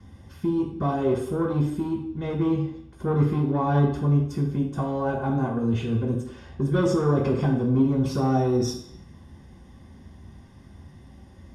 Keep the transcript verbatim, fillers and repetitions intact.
feet by forty feet, maybe forty feet wide, twenty-two feet tall. I, I'm not really sure, but it's it's basically like a kind of a medium size